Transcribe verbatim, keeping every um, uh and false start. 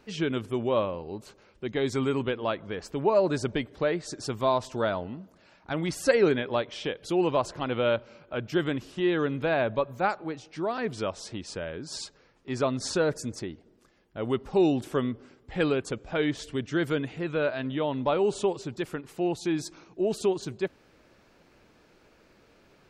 vision of the world that goes a little bit like this. The world is a big place, it's a vast realm, and we sail in it like ships. All of us kind of are, are driven here and there, but that which drives us, he says, is uncertainty. Uh, we're pulled from pillar to post, we're driven hither and yon by all sorts of different forces, all sorts of different